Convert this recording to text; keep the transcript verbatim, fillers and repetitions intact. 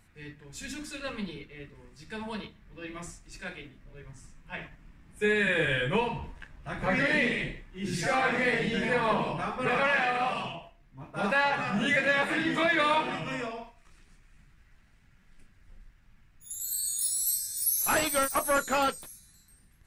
えーと、就職するために、えーと、実家の方に戻ります。石川県に戻ります。はい。せーの。たくみ、石川県にいても頑張れよ。また新潟遊びに来いよ。Tiger uppercut.